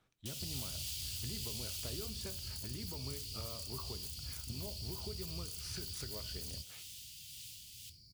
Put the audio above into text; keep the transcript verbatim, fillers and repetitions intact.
Я понимаю, либо мы остаемся, либо мы э, выходим. Но выходим мы с соглашением.